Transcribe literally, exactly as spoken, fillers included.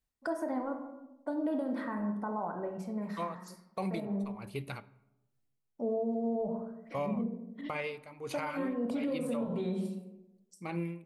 ก็แสดงว่าต้องได้เดินทางตลอดเลยใช่ไหมก็คะต้องเป็นบินสองอาทิตย์นะครับโอ้ ก็ไปกัมพู เป็ชานนู่นไปนงานที่ดูอินโดสนุกดีมัน